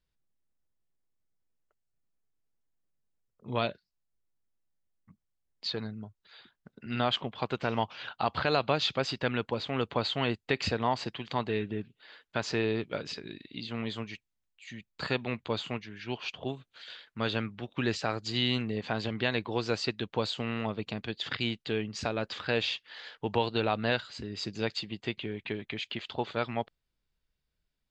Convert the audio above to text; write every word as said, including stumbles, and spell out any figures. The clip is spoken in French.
Ouais, certainement. Non, je comprends totalement. Après, là-bas, je sais pas si t'aimes le poisson. Le poisson est excellent. C'est tout le temps des, des... Enfin, c'est, bah, c'est- ils ont, ils ont du, du très bon poisson du jour, je trouve. Moi, j'aime beaucoup les sardines. Et, enfin, j'aime bien les grosses assiettes de poisson avec un peu de frites, une salade fraîche au bord de la mer. C'est, c'est des activités que, que, que je kiffe trop faire, moi.